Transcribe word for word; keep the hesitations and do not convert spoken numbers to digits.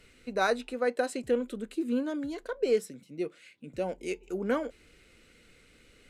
que vai estar tá aceitando tudo que vir na minha cabeça, entendeu? Então, eu, eu não...